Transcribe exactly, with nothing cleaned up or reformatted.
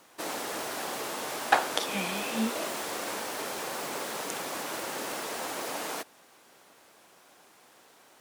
Okay.